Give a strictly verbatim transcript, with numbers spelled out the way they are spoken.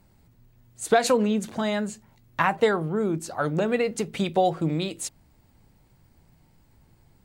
Special needs plans, at their roots, are limited to people who meet